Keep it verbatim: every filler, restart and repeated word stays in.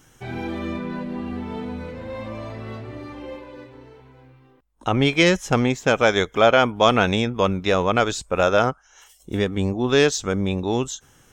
Amigues, amics de Ràdio Clara, bona nit, bon dia o bona vesprada i benvingudes, benvinguts